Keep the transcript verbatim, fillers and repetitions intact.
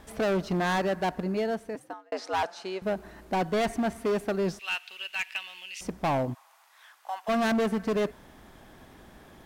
extraordinária da primeira sessão legislativa da décima sexta legislatura da Câmara Municipal. Compõe a mesa diretora